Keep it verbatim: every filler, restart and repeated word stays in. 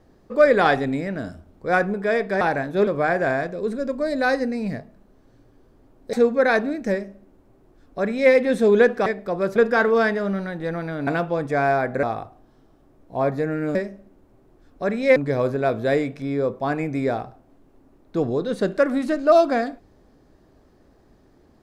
कोई इलाज नहीं है ना। कोई आदमी कहे कहे आ रहा है जो फायदा है तो उसका तो कोई इलाज नहीं है। इससे ऊपर आदमी थे और ये है जो सहूलत का कबसलतकार वो हैं जो उन्होंने जिन्होंने खाना पहुँचाया डरा और जिन्होंने और ये उनके हौसला अफजाई की और पानी दिया, तो वो तो सत्तर फीसद लोग हैं।